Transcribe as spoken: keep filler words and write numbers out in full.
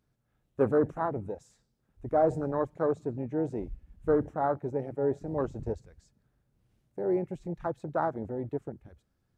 They're very proud of this. The guys on the north coast of New Jersey, very proud because they have very similar statistics. Very interesting types of diving, very different types.